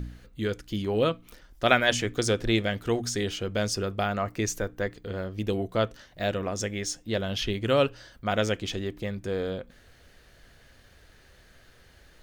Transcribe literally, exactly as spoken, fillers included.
jött ki jól. Talán elsők között Ravencrox és benszülött bánnal készítettek videókat erről az egész jelenségről. Már ezek is egyébként